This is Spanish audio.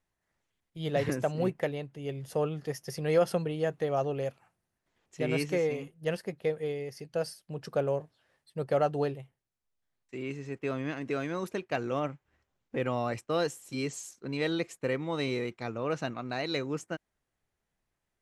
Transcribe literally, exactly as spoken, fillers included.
y el aire está muy Sí, caliente y el sol, este, si no llevas sombrilla te va a doler. Ya no es sí, sí, sí. que, ya no es que, que, eh, sientas mucho calor, sino que ahora duele. Sí, sí, sí, tío, a mí, me- tío, a mí me gusta el calor, pero esto sí es un nivel extremo de, de calor, o sea, no, a nadie le gusta.